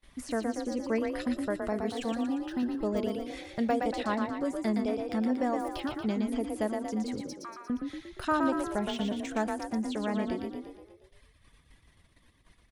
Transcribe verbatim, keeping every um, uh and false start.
served as a great comfort by restoring their tranquility, and by the time it was ended, Amabel's countenance had settled into its own calm expression of trust and serenity.